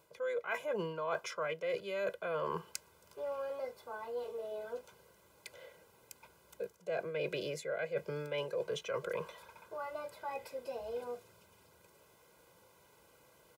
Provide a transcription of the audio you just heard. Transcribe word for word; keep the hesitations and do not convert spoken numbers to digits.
through. I have not tried that yet. Um, you want to try it now? That may be easier. I have mangled this jump ring. Want to try today? Or